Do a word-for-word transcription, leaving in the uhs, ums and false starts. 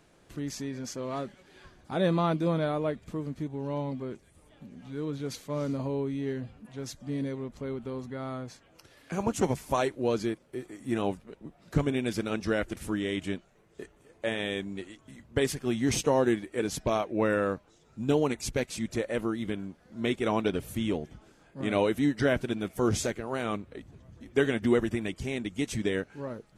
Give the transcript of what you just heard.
preseason, so I I didn't mind doing that. I like proving people wrong, but it was just fun the whole year, just being able to play with those guys. How much of a fight was it, you know, coming in as an undrafted free agent, and basically you're started at a spot where no one expects you to ever even make it onto the field. Right. You know, if you're drafted in the first, second round, they're going to do everything they can to get you there. Right.